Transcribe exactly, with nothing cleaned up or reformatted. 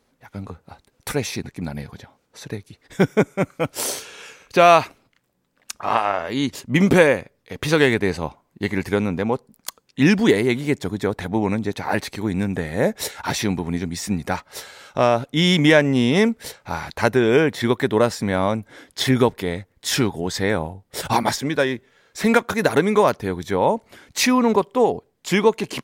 약간 그 아, 트래쉬 느낌 나네요, 그죠? 쓰레기. 자, 아, 이 민폐 피서객에 대해서 얘기를 드렸는데 뭐 일부의 얘기겠죠, 그죠? 대부분은 이제 잘 지키고 있는데 아쉬운 부분이 좀 있습니다. 아, 이미아님, 아, 다들 즐겁게 놀았으면 즐겁게 치우고 오세요. 아, 맞습니다. 이 생각하기 나름인 것 같아요, 그죠? 치우는 것도 즐겁게 기쁘게